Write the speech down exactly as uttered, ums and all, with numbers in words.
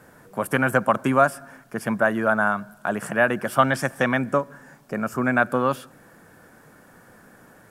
cuestiones deportivas que siempre ayudan a aligerar y que son ese cemento que nos unen a todos.